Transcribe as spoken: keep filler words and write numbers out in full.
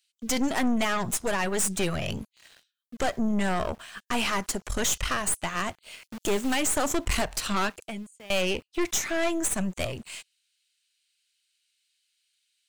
didn't announce what I was doing. But no, I had to push past that, give myself a pep talk and say, you're trying something.